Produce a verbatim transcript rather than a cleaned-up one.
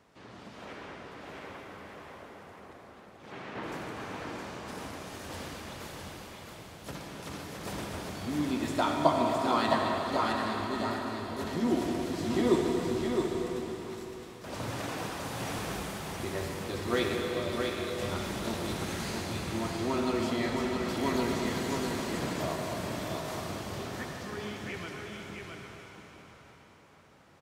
You need to stop fucking this line out. Line out. It's you. It's you. It's you. Okay, that's, that's great. That's great. You want, you want another share? You want another share? You want another share? You want another share? Victory, human.